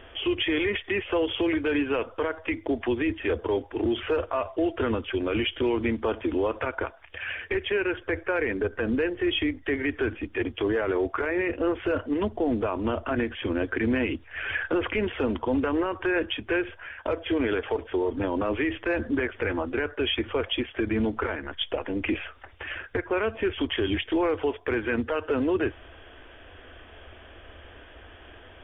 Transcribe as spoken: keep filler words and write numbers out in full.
Socialiștii s-au solidarizat, practic, cu poziția pro-rusă a ultranaționaliștilor din partidul Ataka. E cer respectarea independenței și integrității teritoriale a Ucrainei, însă nu condamnă anexiunea Crimeei. În schimb, sunt condamnate, citez, acțiunile forțelor neonaziste de extrema dreaptă și fasciste din Ucraina, citat închis. Declarația socialiștilor a fost prezentată nu de